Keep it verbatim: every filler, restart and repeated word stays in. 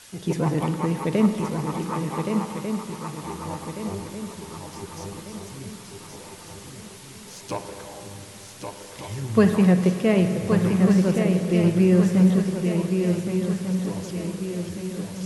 X va a ser algo diferente, X va a ser algo diferente, diferente, X va a ser algo diferente, diferente. Pues fíjate que hay, pues fíjate que hay videos en YouTube, hay videos en YouTube, hay videos en YouTube.